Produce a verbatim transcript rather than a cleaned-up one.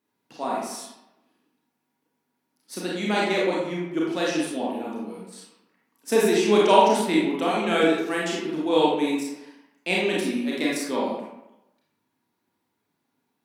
place, so that you may get what you, your pleasures want, in other words. It says this, you adulterous people, don't you know that friendship with the world means enmity against God?